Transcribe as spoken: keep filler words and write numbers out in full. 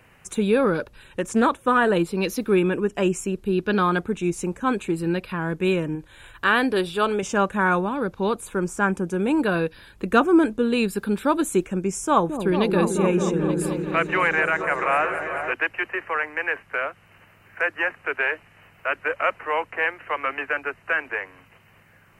to Europe, it's not violating its agreement with A C P banana-producing countries in the Caribbean. And as Jean-Michel Carawa reports from Santo Domingo, the government believes the controversy can be solved through negotiations. Fabio Herrera Cabral, the Deputy Foreign Minister, said yesterday that the uproar came from a misunderstanding.